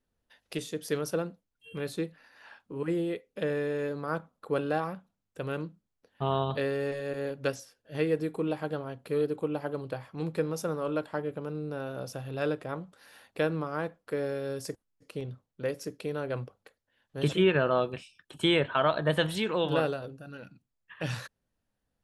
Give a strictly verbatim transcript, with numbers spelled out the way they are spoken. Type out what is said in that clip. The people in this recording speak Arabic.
كيس شيبسي مثلا. ماشي. ومعاك ولاعة. تمام. اه. آه، بس هي دي كل حاجة معاك، هي دي كل حاجة متاحة. ممكن مثلا أقول لك حاجة كمان، آه، أسهلها لك يا عم. كان معاك آه، سكينة، لقيت سكينة جنبك. ماشي. كتير يا راجل، كتير حرام، ده تفجير لا اوفر. لا ده أنا